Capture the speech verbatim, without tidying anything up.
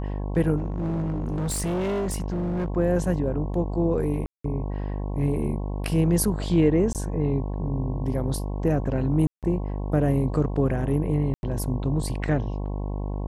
pero mm, no sé si tú me puedas ayudar un poco. Eh, eh, eh, ¿qué me sugieres, eh, mm, digamos, teatralmente para incorporar en, en el asunto musical?